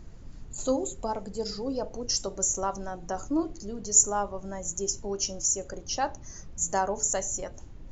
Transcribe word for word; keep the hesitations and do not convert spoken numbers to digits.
Соус парк держу я путь, чтобы славно отдохнуть. Люди славовно здесь очень все кричат. Здоров, сосед.